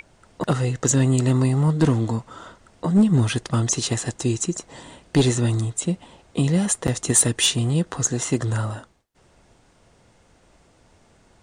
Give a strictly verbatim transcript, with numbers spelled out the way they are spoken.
Вы позвонили моему другу. Он не может вам сейчас ответить. Перезвоните или оставьте сообщение после сигнала.